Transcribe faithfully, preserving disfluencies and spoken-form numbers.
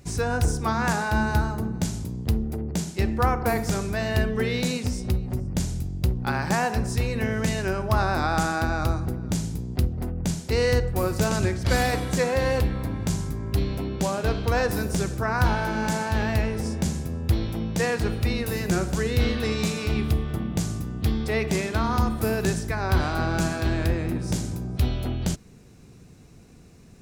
It's a smile. It brought back some memories. I hadn't seen her in a while. It was unexpected. What a pleasant surprise. There's a feeling of relief, taking off the disguise.